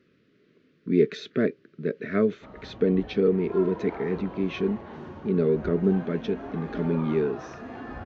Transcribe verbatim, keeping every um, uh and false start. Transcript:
We expect that health expenditure may overtake education in our government budget in the coming years.